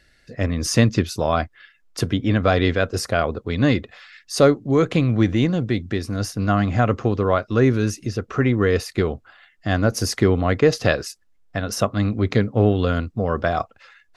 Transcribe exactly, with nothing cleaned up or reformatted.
and incentives lie to be innovative at the scale that we need. So working within a big business and knowing how to pull the right levers is a pretty rare skill. And that's a skill my guest has. And it's something we can all learn more about.